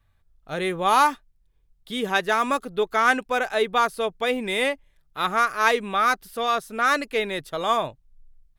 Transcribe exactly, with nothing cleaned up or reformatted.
अरे वाह! की हजामक दोकान पर अयबासँ पहिने अहाँ आइ माथसँ स्नान कयने छलहुँ?